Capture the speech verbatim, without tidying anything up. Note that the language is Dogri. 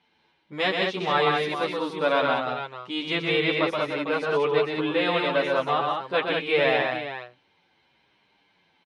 मैं कुछ मायूसी महसूस करा ना कि जे मेरे पसंदीदा स्टोर दे खुले होने दा समा घटी गया है।